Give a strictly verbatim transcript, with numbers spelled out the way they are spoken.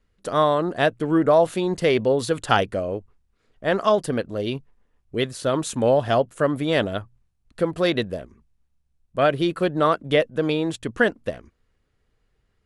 on at the Rudolphine tables of Tycho, and ultimately, with some small help from Vienna, completed them. But he could not get the means to print them.